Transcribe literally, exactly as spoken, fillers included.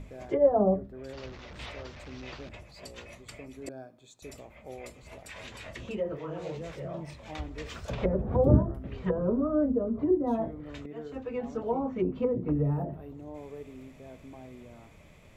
that, Still. the derailleur will start to move in. So just don't do that. Just take off all the slack. He doesn't want to hold still. On this Careful. Come on, don't do that. That's up against the wall, so you can't do that. I know already that my uh,